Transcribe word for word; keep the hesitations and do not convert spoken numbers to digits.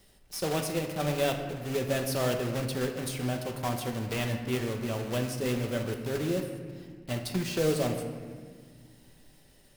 So once again, coming up, the events are the Winter Instrumental Concert and Band and Theater will be on Wednesday, November thirtieth, and two shows on